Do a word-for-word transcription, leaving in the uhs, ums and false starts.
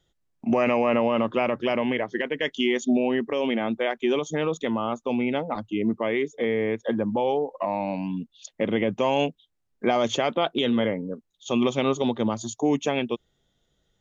Bueno, bueno, bueno, claro, claro. Mira, fíjate que aquí es muy predominante. Aquí de los géneros que más dominan aquí en mi país es el dembow, um, el reggaetón, la bachata y el merengue. Son de los géneros como que más se escuchan.